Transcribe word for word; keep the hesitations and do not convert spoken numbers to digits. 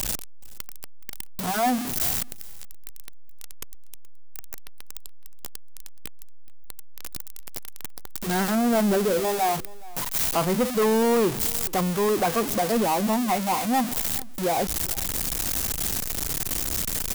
Đó. Đó, nên bởi vậy nên là bà phải giúp tôi, chồng tôi. Bà có bà có dạy món hải sản không? Dạy